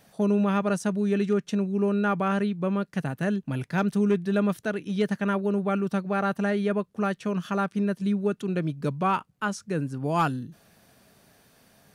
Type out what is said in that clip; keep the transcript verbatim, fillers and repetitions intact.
ሆኖ ማህበረሰቡ የልጆችን ውሎና ባህሪ በመከታተል መልካም ትውልድ ለመፍጠር እየተከናወኑ ባሉ ተግባራት ላይ የበኩላቸውን ኃላፊነት ሊወጡ እንደሚገባ አስገንዝበዋል።